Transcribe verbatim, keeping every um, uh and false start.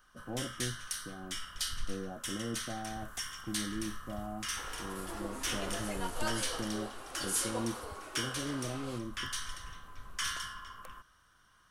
deportes, sean eh, atletas, futbolistas, jugadores de baloncesto, de tenis. Quiero hacer un gran evento